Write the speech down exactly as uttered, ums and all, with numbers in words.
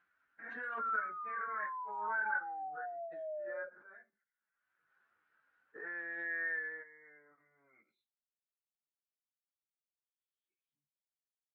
Quiero sentirme joven a mis veintisiete. Eh,